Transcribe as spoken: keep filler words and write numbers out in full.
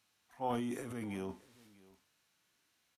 Rhoi Efengyl.